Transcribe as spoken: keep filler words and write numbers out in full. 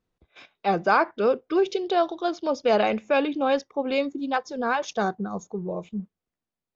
Er sagte, durch den Terrorismus werde ein völlig neues Problem für die Nationalstaaten aufgeworfen.